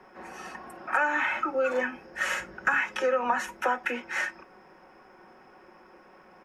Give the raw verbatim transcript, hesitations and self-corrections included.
Ay, William. Ay, quiero más, papi.